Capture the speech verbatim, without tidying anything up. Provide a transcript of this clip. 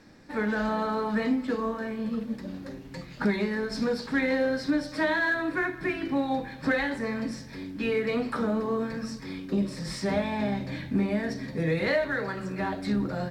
For love and joy, Christmas, Christmas time for people, presents, getting close. It's a sadness that everyone's got to uh